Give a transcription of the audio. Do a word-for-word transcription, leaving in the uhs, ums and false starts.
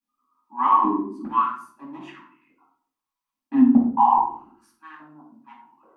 Rose was initially an all-spin bowler.